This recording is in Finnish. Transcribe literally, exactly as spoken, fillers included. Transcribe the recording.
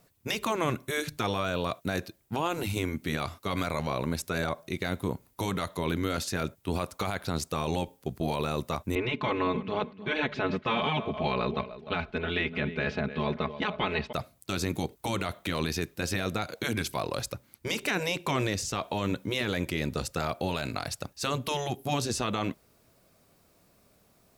Nikon on yhtä lailla näitä vanhimpia kameravalmistajia, ikään kuin Kodak oli myös sieltä tuhatkahdeksansataa loppupuolelta, niin Nikon on tuhatyhdeksänsataa alkupuolelta lähtenyt liikenteeseen tuolta Japanista, toisin kuin Kodak oli sitten sieltä Yhdysvalloista. Mikä Nikonissa on mielenkiintoista ja olennaista? Se on tullut vuosisadan